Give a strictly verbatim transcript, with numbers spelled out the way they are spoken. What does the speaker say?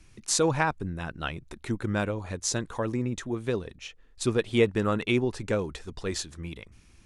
It so happened that night that Cucumetto had sent Carlini to a village, so that he had been unable to go to the place of meeting.